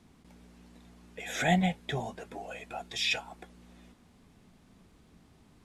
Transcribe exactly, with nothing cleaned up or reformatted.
A friend had told the boy about the shop.